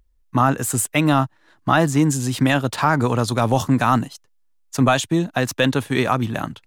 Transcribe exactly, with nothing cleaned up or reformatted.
Mal ist es enger, mal sehen sie sich mehrere Tage oder sogar Wochen gar nicht. Zum Beispiel, als Bente für ihr Abi lernt.